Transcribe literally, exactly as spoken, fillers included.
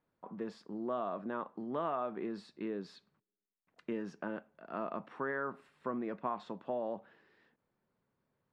this love. Now, love is is is a, a prayer from the Apostle Paul